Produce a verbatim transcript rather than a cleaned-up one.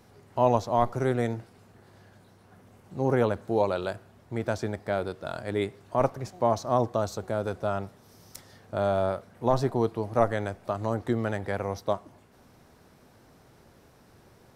alas akrylin nurjalle puolelle, mitä sinne käytetään. Eli Arctic Spas altaissa käytetään ää, lasikuiturakennetta, noin kymmenen kerrosta.